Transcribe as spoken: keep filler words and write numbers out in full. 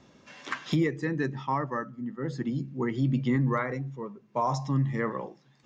He attended Harvard University, where he began writing for the "Boston Herald".